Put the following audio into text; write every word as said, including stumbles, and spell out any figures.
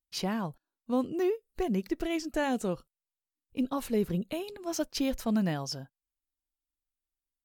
Sjaal, want nu ben ik de presentator. In aflevering één was het Tjeerd van den Elzen.